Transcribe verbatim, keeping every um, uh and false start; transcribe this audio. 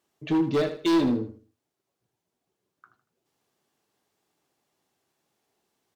to get in.